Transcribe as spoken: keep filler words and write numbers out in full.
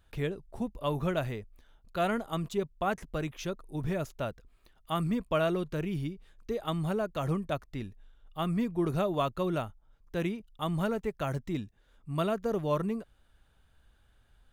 खेळ खूप अवघड आहे कारण आमचे पाच परीक्षक उभे असतात आम्ही पळालो तरीही ते आम्हाला काढून टाकतील आम्ही गुडघा वाकवला तरी आम्हाला ते काढतील मला तर वॉर्निंग